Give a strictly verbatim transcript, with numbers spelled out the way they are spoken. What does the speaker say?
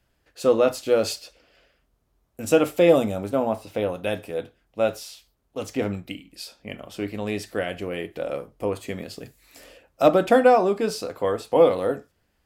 So let's just, instead of failing him, because no one wants to fail a dead kid, let's let's give him D's, you know, so he can at least graduate uh, posthumously. Uh, but it turned out Lucas, of course, spoiler alert,